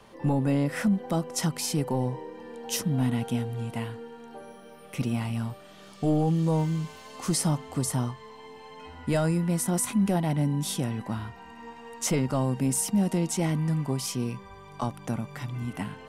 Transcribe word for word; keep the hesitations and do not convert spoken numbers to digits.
몸을 흠뻑 적시고 충만하게 합니다. 그리하여 온몸 구석구석 여임에서 생겨나는 희열과 즐거움이 스며들지 않는 곳이 없도록 합니다.